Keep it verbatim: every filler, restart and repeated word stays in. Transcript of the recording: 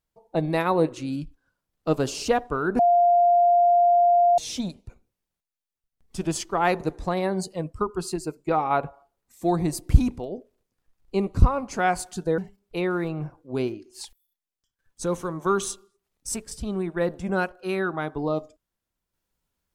analogy of a shepherd sheep to describe the plans and purposes of God for his people in contrast to their erring ways. So from verse sixteen we read, "Do not err, my beloved